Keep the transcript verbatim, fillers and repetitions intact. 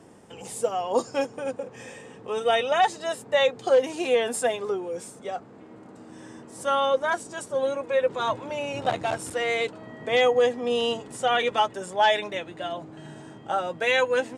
So was like, let's just stay put here in Saint Louis. Yep. So that's just a little bit about me. Like I said, bear with me. Sorry about this lighting. There we go. Uh, bear with